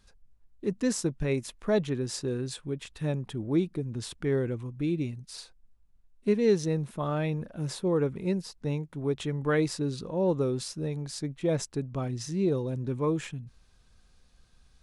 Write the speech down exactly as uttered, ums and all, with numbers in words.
It dissipates prejudices which tend to weaken the spirit of obedience. It is, in fine, a sort of instinct which embraces all those things suggested by zeal and devotion.